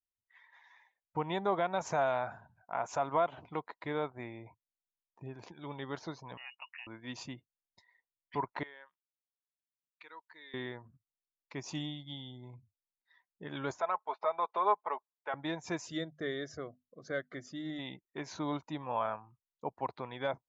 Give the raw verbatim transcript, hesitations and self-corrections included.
poniendo ganas a, a salvar lo que queda de del universo cinematográfico de D C, porque creo que, que sí lo están apostando todo, pero también se siente eso, o sea que sí es su última um, oportunidad.